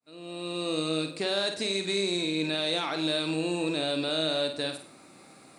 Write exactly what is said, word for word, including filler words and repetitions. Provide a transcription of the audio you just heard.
كاتبين يعلمون ما تفعلون